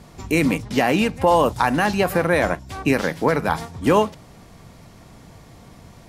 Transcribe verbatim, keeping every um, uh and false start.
M. Yair Pod, Analia Ferrer. Y recuerda, yo